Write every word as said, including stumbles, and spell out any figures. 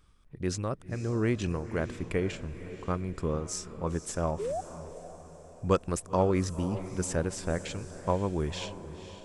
It is not an original gratification coming to us of itself, but must always be the satisfaction of a wish.